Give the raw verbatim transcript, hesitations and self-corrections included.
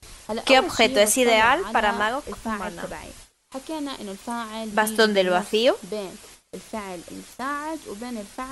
¿Qué objeto es ideal para magos con mana? Bastón del vacío.